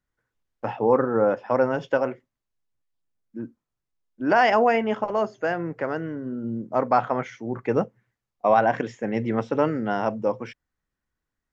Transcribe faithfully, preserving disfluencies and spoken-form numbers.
في حوار في حوار ان انا اشتغل. لا هو يعني خلاص فاهم، كمان اربع خمس شهور كده او على اخر السنه دي مثلا هبدا اخش